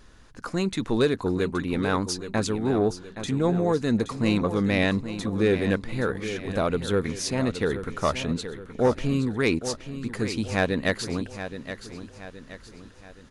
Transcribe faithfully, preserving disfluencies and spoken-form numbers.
The claim to political liberty amounts, as a rule, to no more than the claim of a man to live in a parish without observing sanitary precautions or paying rates because he had an excellent